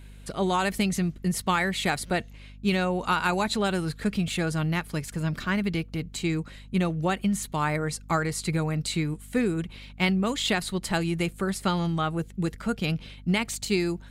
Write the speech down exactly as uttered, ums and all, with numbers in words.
A lot of things in, inspire chefs, but you know, uh, I watch a lot of those cooking shows on Netflix because I'm kind of addicted to, you know, what inspires artists to go into food. And most chefs will tell you they first fell in love with, with cooking next to